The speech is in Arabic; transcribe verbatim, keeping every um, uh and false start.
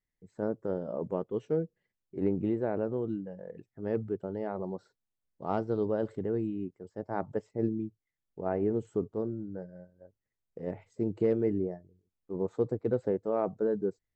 سنة أربعتاشر الإنجليز أعلنوا ال- الحماية البريطانية على مصر، وعزلوا بقى الخديوي، كان ساعتها عباس حلمي، وعينوا السلطان آه، حسين كامل. يعني ببساطة كده سيطروا على البلد